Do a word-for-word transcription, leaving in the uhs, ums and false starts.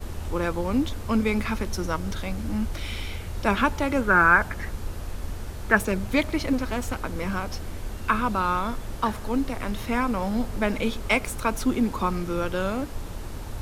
wo der wohnt, und wir einen Kaffee zusammen trinken. Da hat der gesagt, dass er wirklich Interesse an mir hat, aber aufgrund der Entfernung, wenn ich extra zu ihm kommen würde,